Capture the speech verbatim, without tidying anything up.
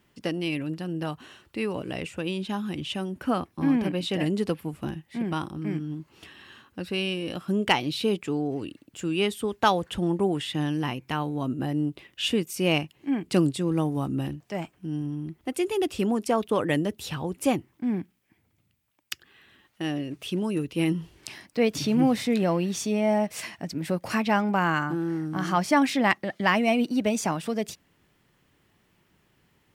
的内容真的对我来说印象很深刻，特别是人质的部分，是吧？嗯，所以很感谢主主耶稣道成肉身来到我们世界，拯救了我们。对，嗯，那今天的题目叫做人的条件。嗯，呃，题目有点。 对，题目是有一些怎么说夸张吧，好像是来来源于一本小说的题